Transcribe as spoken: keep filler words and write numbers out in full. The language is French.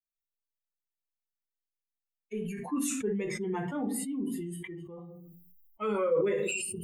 Et du coup, tu peux le mettre le matin aussi, ou c'est juste le soir? Euh, ouais.